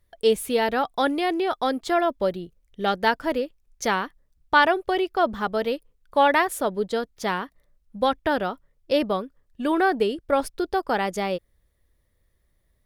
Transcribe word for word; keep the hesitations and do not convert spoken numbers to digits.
ଏସିଆର ଅନ୍ୟାନ୍ୟ ଅଞ୍ଚଳ ପରି ଲଦାଖରେ ଚା' ପାରମ୍ପରିକ ଭାବରେ କଡ଼ା ସବୁଜ ଚା', ବଟର ଏବଂ ଲୁଣ ଦେଇ ପ୍ରସ୍ତୁତ କରାଯାଏ ।